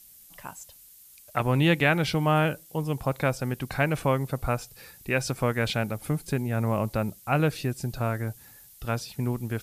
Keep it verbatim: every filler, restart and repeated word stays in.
Podcast. Abonniere gerne schon mal unseren Podcast, damit du keine Folgen verpasst. Die erste Folge erscheint am fünfzehnten Januar und dann alle vierzehn Tage, dreißig Minuten. Wir